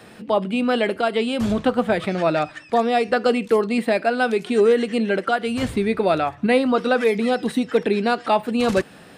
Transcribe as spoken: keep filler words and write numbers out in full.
PUBG में लड़का चाहिए मुथक फैशन वाला, भावें अज तक कभी टुरदी साइकिल ना वेखी होवे, लेकिन लड़का चाहिए सिविक वाला। नहीं मतलब एडियां तुसी कटरीना कफ दियां